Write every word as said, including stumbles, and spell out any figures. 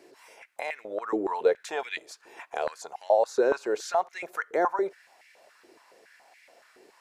and Water World activities. Allison Hall says there's something for every